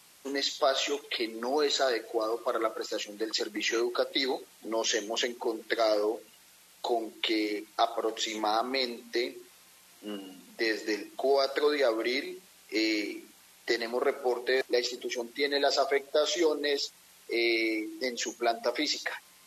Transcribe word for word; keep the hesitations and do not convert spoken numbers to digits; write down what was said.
un espacio que no es adecuado para la prestación del servicio educativo. Nos hemos encontrado con que aproximadamente desde el cuatro de abril eh, tenemos reporte, la institución tiene las afectaciones eh, en su planta física.